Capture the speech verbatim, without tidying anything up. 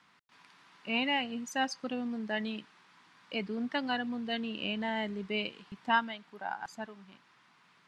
އޭނާއަށް އިޙްސާސްކުރެވުމުން ދަނީ އެ ދުންތައް އަރަމުން ދަނީ އޭނާއަށް ލިބޭ ހިތާމައިން ކުރާ އަސަރުން ހެން